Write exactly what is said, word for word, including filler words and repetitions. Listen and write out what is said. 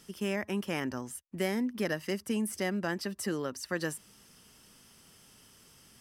care and candles. Then get a fifteen-stem bunch of tulips for just